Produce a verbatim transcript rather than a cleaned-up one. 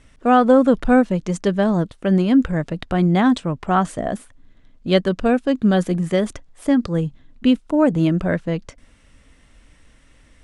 For although the perfect is developed from the imperfect by natural process, yet the perfect must exist simply before the imperfect.